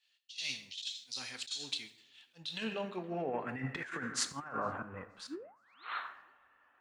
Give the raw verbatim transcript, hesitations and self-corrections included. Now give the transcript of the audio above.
changed, as I have told you, and no longer wore an indifferent smile on her lips.